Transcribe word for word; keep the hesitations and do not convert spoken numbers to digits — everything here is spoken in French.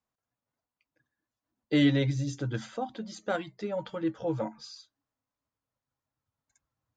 Et il existe de fortes disparités entre les provinces.